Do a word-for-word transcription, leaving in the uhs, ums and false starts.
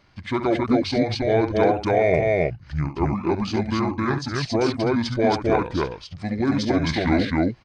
Check out folk songs pod dot com. Hear every episode there and subscribe to this podcast. For the latest on the show,